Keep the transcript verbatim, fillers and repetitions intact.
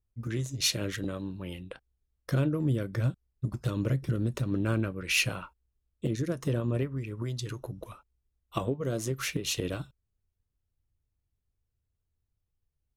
buri nshanju na mwenda kandi omuyaga nigutambura kiromita munaana buri shaaha. Enjura teramara obwire bwingi erikugwa aho buraaze kusheeshera